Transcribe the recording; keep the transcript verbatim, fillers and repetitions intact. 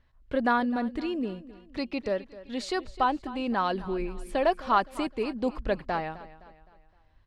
ਪ੍ਰਧਾਨ ਮੰਤਰੀ ਨੇ ਕ੍ਰਿਕਟਰ ਰਿਸ਼ਭ ਪੰਤ ਦੇ ਨਾਲ ਹੋਏ ਸੜਕ ਹਾਦਸੇ ਤੇ ਦੁੱਖ ਪ੍ਰਗਟਾਇਆ।